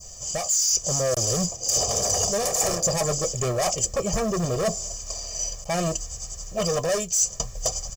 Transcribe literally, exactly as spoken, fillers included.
That's a mole in. The next thing to have a do at is put your hand in the middle and wiggle the blades